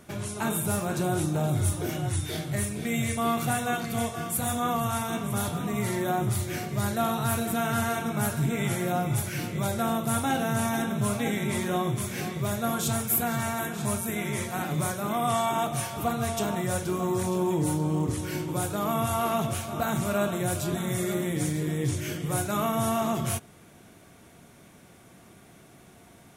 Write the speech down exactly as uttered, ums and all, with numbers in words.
عز وجل إني ما خلقت سماء مبنيا ولا أرضا مدهيا ولا قمرا منيرا ولا شمسا مضيئا ولا فلكا يدور ولا بحرا يجري ولا